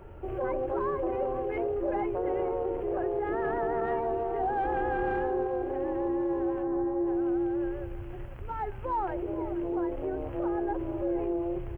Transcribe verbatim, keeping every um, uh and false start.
My voice is what you call a freak.